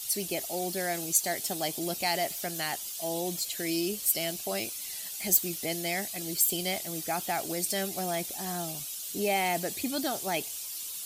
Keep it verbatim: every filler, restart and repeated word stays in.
as we get older and we start to like look at it from that old tree standpoint, because we've been there and we've seen it and we've got that wisdom, we're like, oh yeah, but people don't like